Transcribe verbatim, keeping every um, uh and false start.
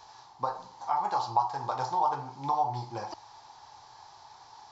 but I remember there was mutton but there's no other no more meat left